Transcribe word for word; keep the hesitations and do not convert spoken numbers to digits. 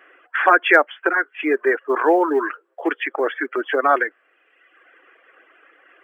face abstracție de rolul Curții Constituționale